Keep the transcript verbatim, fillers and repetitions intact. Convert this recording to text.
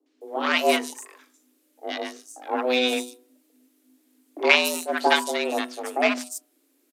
Why is this? Is, are we paying for something that's real?